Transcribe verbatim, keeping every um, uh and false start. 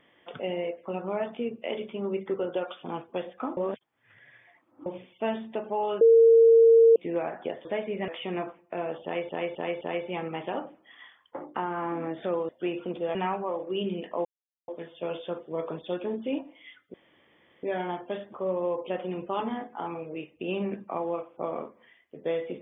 uh, collaborative editing with Google Docs and Alfresco. First of all, to adjust sizes and action of uh, size, size, size, size, and methods. Um, so we think that now we're winning open source software consultancy. We are an Alfresco Platinum partner, and we've been over for the best